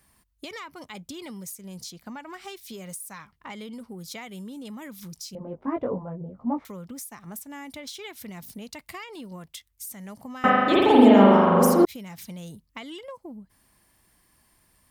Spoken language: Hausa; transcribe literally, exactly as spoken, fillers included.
Yana bin addinin Musulunci kamar mahaifiyarsa. Ali Nuhu jarumi ne marubuci mai bada umarni kuma producer a masana'antar shirya fina-finai ta Kannywood. Sannan kuma yakan yi rawa a wasu fina-finai. Ali Nuhu